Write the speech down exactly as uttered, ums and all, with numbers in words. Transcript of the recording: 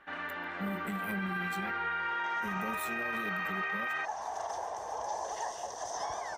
İlham verici. Boş Sinyal diye bir grup var.